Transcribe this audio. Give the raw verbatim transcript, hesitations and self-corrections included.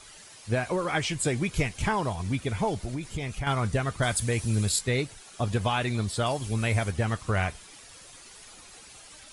that, or I should say we can't count on, we can hope, but we can't count on Democrats making the mistake of dividing themselves when they have a Democrat